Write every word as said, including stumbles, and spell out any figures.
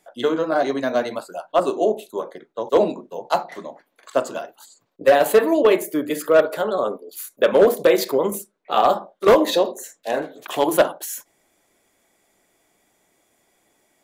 いろいろな呼び名がありますが、まず大きく分けると、ロングとアップのふたつがあります。There are several ways to describe camera angles. The most basic ones are long shots and close-ups.